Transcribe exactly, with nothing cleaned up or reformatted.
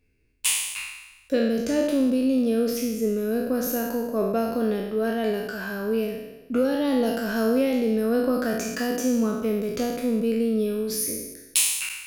Pembe tatu mbili nyeusi zimewekwa sako kwa bako na duara la kahawia. Duara la kahawia limewekwa katikati mwa pembe tatu mbili nyeusi.